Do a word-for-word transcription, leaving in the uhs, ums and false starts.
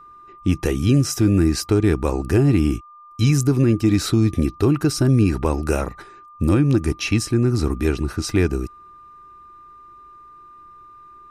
И таинственная история Болгарии издавна интересует не только самих болгар, но и многочисленных зарубежных исследователей.